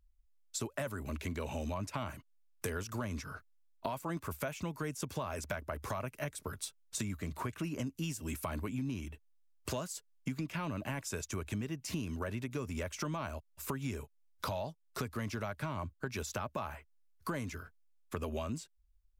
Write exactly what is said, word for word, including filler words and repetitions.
so everyone can go home on time. There's Grainger, offering professional-grade supplies backed by product experts so you can quickly and easily find what you need. Plus, you can count on access to a committed team ready to go the extra mile for you. Call, click Grainger dot com, or just stop by. Grainger, for the ones